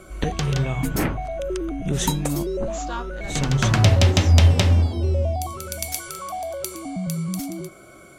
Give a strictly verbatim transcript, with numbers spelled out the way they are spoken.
the alarm using a Samsung.